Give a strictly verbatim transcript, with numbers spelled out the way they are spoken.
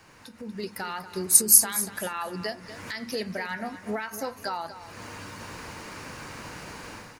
Pubblicato su SoundCloud anche il brano Wrath of God.